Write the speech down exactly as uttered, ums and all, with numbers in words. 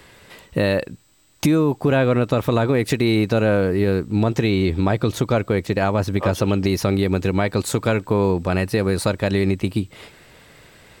त्यो कुरा गर्नतर्फ लाग्यो एकचोटि। तर यो मन्त्री माइकल सुकारको एकचोटि आवास विकास सम्बन्धी सङ्घीय मन्त्री माइकल सुकारको भनाइ चाहिँ अब सरकारले यो नीति कि